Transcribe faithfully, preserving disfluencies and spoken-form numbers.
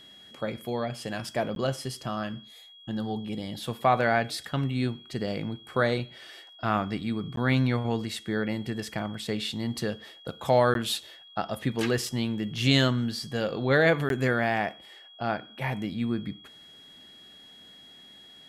Pray for us and ask God to bless this time, and then we'll get in. So, Father, I just come to you today, and we pray uh, that you would bring your Holy Spirit into this conversation, into the cars uh, of people listening, the gyms, the wherever they're at. Uh, God, that you would be